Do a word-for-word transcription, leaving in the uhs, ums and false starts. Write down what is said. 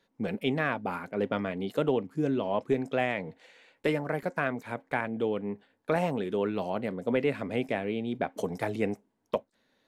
เหมือนไอ้หน้าบากอะไรประมาณนี้ก็โดนเพื่อนล้อเพื่อนแกล้งแต่อย่างไรก็ตามครับการโดนแกล้งหรือโดนล้อเนี่ยมันก็ไม่ได้ทำให้แกรี่นี่แบบผลการเรียนตก